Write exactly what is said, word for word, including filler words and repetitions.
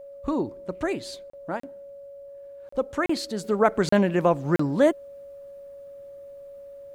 Who? The priest, right? The priest is the representative of religion.